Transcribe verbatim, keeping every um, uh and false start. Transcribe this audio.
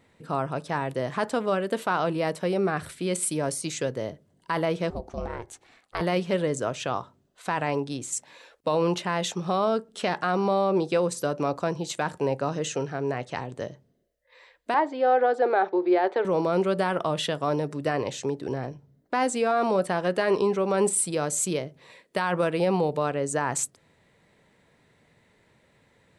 کارها کرده، حتی وارد فعالیت‌های مخفی سیاسی شده، علیه حکومت، علیه رضا شاه، فرنگیس، با اون چشم‌ها که اما میگه استاد ماکان هیچ وقت نگاهشون هم نکرده. بعضیا راز محبوبیت رمان رو در عاشقانه بودنش میدونن. بعضیا هم معتقدن این رمان سیاسیه، درباره مبارزه است.